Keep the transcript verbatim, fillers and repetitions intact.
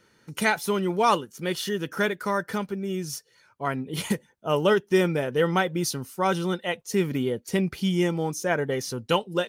caps on your wallets. Make sure the credit card companies are alert them that there might be some fraudulent activity at ten p.m. on Saturday. So don't let